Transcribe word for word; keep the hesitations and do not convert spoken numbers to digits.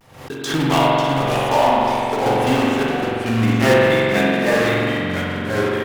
The tumult of the form, the confusion between the heavy and heavy and heavy.